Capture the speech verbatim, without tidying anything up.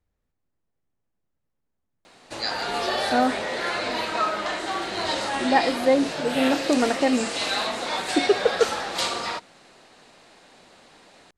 اه. لا ازاي، لازم نحفر مناخيرنا.